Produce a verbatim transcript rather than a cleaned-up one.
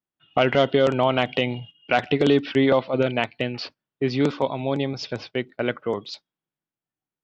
Ultrapure non-acting, practically free of other actins, is used for ammonium-specific electrodes.